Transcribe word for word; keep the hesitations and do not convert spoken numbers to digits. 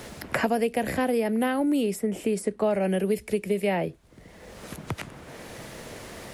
Cafodd ei garcharu am naw mis yn llys y Goron yr Wyddgrug ddydd Iau.